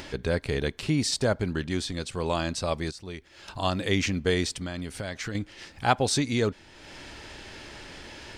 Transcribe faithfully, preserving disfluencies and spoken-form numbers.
a decade, a key step in reducing its reliance, obviously, on Asian-based manufacturing. Apple C E O